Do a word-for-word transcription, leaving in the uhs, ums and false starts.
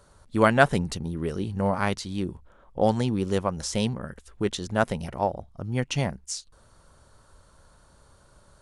You are nothing to me, really, nor I to you. Only we live on the same earth, which is nothing at all, a mere chance.